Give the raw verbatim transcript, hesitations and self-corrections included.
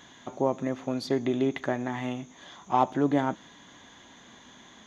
आपको अपने फ़ोन से डिलीट करना है। आप लोग यहाँ